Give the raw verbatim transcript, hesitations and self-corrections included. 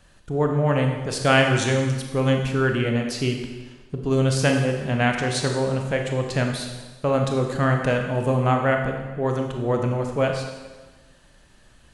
Toward morning, the sky resumed its brilliant purity and its heat. The balloon ascended, and after several ineffectual attempts, fell into a current that, although not rapid, bore them toward the northwest.